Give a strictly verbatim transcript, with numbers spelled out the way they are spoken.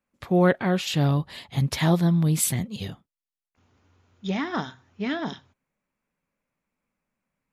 support our show and tell them we sent you. Yeah, yeah.